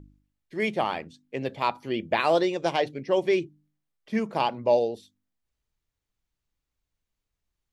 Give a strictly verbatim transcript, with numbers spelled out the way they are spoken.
three times in the top three balloting of the Heisman Trophy, two Cotton Bowls.